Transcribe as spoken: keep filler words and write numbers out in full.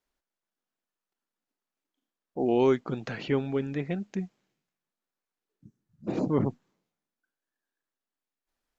Uy, contagió un buen de gente.